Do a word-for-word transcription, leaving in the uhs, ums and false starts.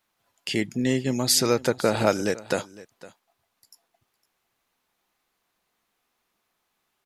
ކިޑްނީގެ މައްސަލަތަކަށް ޙައްލެއްތަ؟